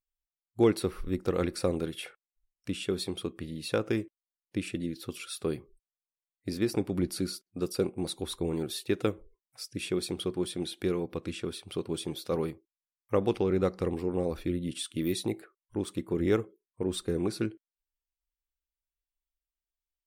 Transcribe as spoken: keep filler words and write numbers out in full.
Гольцев Виктор Александрович, тысяча восемьсот пятидесятый — тысяча девятьсот шестой. Известный публицист, доцент Московского университета с тысяча восемьсот восемьдесят первого по тысяча восемьсот восемьдесят второй. Работал редактором журналов «Юридический вестник», «Русский курьер», «Русская мысль»,